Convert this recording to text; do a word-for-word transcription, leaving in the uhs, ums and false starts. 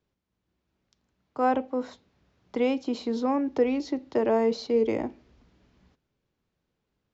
карпов третий сезон тридцать вторая серия